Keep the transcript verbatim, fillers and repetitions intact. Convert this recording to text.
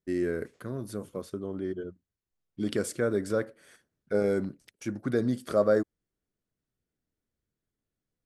Et euh, comment on dit en français dans les, euh, les cascades, exact. Euh, j'ai beaucoup d'amis qui travaillent